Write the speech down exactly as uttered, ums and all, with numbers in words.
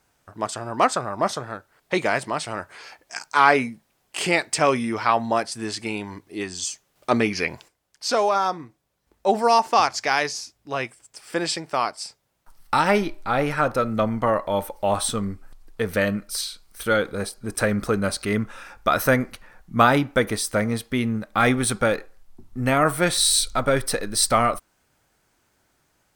Or Monster Hunter, Monster Hunter, Monster Hunter. Hey guys, Monster Hunter. I can't tell you how much this game is amazing. So, um, overall thoughts, guys. Like, finishing thoughts. I I had a number of awesome events throughout this the time playing this game, but I think my biggest thing has been I was a bit nervous about it at the start.